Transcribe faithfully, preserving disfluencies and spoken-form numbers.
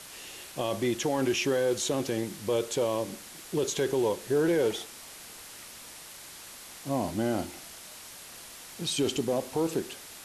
uh, be torn to shreds, something. But uh, let's take a look. Here it is. Oh man, it's just about perfect.